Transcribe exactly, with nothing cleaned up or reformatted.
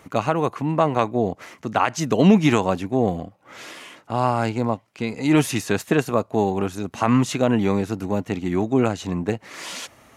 그러니까 하루가 금방 가고 또 낮이 너무 길어가지고 아, 이게 막 이럴 수 있어요. 스트레스 받고 그럴 수 있어요. 밤 시간을 이용해서 누구한테 이렇게 욕을 하시는데